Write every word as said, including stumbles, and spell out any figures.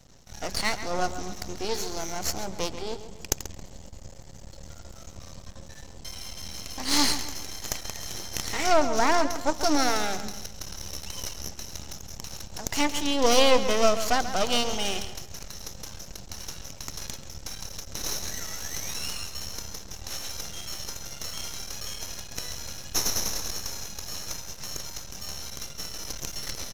attack low level computers are not so biggie. Kind of loud Pokemon. I'll capture you later, Billow. Stop bugging me.